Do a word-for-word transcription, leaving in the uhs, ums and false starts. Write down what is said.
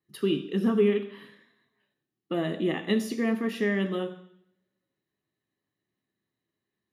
tweet. Is that weird? But yeah, Instagram for sure. I love